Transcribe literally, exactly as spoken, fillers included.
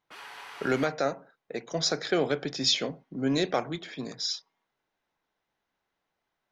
Le matin est consacré aux répétitions, menées par Louis de Funès.